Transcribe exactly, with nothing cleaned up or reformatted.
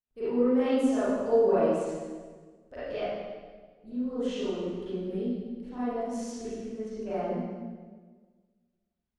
It will remain so always. But yet, you will surely forgive me if I never speak of it again.